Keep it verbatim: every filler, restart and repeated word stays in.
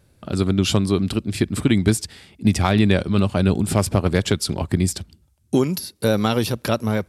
Also wenn du schon so im dritten, vierten Frühling bist, in Italien ja immer noch eine unfassbare Wertschätzung auch genießt. Und, äh, Mario, ich habe gerade mal